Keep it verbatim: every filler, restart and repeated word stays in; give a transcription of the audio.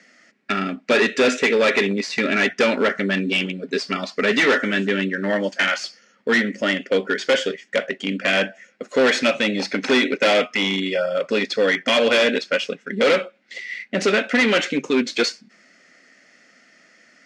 Uh, but it does take a lot getting used to, and I don't recommend gaming with this mouse, but I do recommend doing your normal tasks or even playing poker, especially if you've got the gamepad. Of course, nothing is complete without the uh, obligatory bobblehead, especially for Yoda. And so that pretty much concludes just